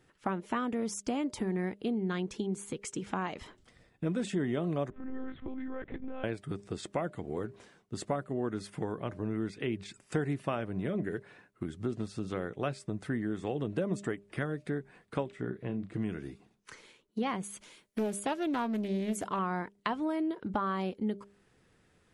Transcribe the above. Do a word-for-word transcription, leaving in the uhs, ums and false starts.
from founder Stan Turner in nineteen sixty-five. And this year, young entrepreneurs will be recognized with the Spark Award. The Spark Award is for entrepreneurs aged thirty-five and younger whose businesses are less than three years old and demonstrate character, culture, and community. Yes, the seven nominees are Evelyn by Nicole.